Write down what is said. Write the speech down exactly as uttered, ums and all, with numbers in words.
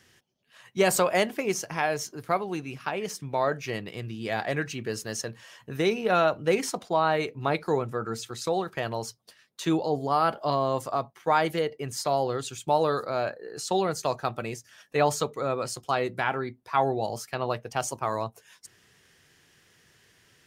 Yeah, so Enphase has probably the highest margin in the uh, energy business, and they uh, they supply microinverters for solar panels to a lot of uh, private installers or smaller uh, solar install companies. They also uh, supply battery power walls, kind of like the Tesla Powerwall.